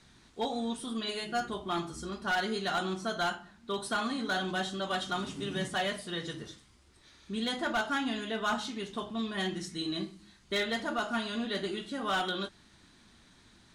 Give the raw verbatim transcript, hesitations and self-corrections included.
O uğursuz M G K toplantısının tarihiyle anılsa da doksanlı yılların başında başlamış bir vesayet sürecidir. Millete bakan yönüyle vahşi bir toplum mühendisliğinin, devlete bakan yönüyle de ülke varlığını